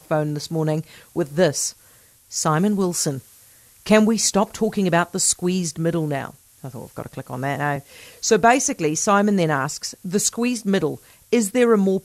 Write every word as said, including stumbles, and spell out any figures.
phone this morning with this. Simon Wilson, can we stop talking about the squeezed middle now? I thought, I've got to click on that now. So basically, Simon then asks, the squeezed middle, is there a more